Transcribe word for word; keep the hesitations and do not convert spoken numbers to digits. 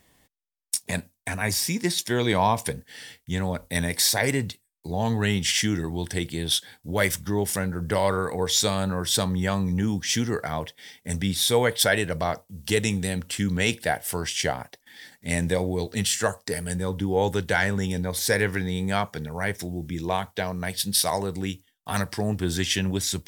And and I see this fairly often. You know, an excited long-range shooter will take his wife, girlfriend, or daughter, or son, or some young new shooter out and be so excited about getting them to make that first shot. And they will instruct them, and they'll do all the dialing, and they'll set everything up, and the rifle will be locked down nice and solidly on a prone position with support.